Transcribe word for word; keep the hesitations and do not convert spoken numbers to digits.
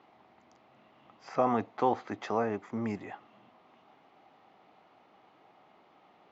самый толстый человек в мире